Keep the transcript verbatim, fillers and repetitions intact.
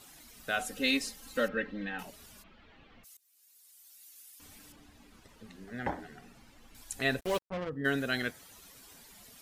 If that's the case, start drinking now. And the fourth color of urine that I'm going to